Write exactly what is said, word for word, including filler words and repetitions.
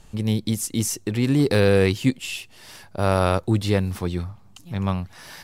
gini, it's it's really a huge uh, ujian for you. Yeah. Memang